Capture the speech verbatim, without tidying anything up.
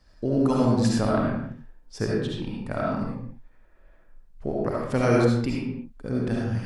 "All gone this time," said Jeannie calmly. "Poor black fellows dig go die."